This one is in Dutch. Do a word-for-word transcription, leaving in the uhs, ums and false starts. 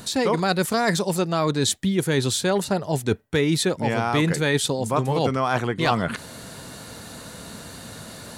Zeker, Toch? Maar de vraag is of dat nou de spiervezels zelf zijn, of de pezen, of ja, het bindweefsel, okay. of Wat wordt er nou eigenlijk ja. langer?